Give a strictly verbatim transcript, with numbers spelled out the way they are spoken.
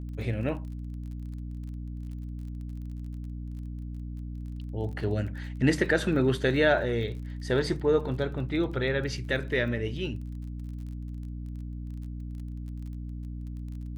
Imagino, ¿no? Oh, qué bueno. En este caso me gustaría eh, saber si puedo contar contigo para ir a visitarte a Medellín.